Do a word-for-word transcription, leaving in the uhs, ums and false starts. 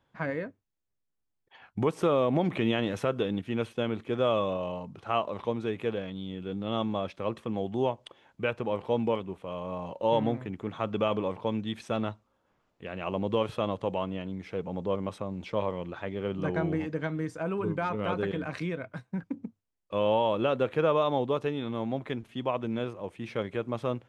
حقيقية. بص، آه، ممكن يعني اصدق ان في ناس بتعمل كده، آه، بتحقق ارقام زي كده يعني، لان انا لما اشتغلت في الموضوع بعت بارقام برضه، فا اه ممكن يكون حد باع بالارقام دي في سنة، يعني على مدار سنة طبعا، يعني مش هيبقى مدار مثلا شهر ولا حاجة غير ده كان بي... لو ده كان بيسأله البيعة ظروف بتاعتك عادية. الأخيرة. اه لا، ده كده بقى موضوع تاني، لانه ممكن في بعض الناس او في شركات مثلا